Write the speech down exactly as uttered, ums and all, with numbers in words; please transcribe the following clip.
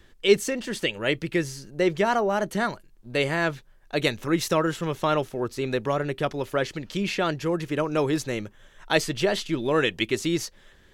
It's interesting, right? Because they've got a lot of talent. They have, again, three starters from a Final Four team. They brought in a couple of freshmen. Keyshawn George, if you don't know his name, I suggest you learn it because he's